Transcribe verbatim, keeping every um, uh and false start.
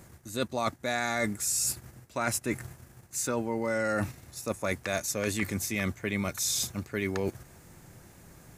Ziploc bags, plastic silverware, stuff like that. So as you can see, I'm pretty much, I'm pretty woke.